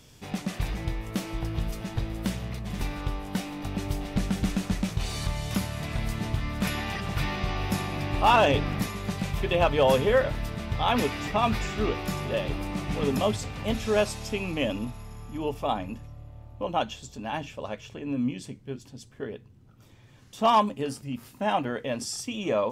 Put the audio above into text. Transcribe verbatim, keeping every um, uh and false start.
Hi, good to have you all here. I'm with Tom Truitt today, one of the most interesting men you will find, well, not just in Nashville, actually, in the music business, period. Tom is the founder and C E O